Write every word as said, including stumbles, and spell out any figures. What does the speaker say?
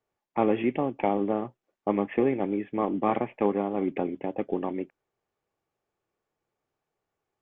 Elegit alcalde, amb el seu dinamisme va restaurar la vitalitat econòmica.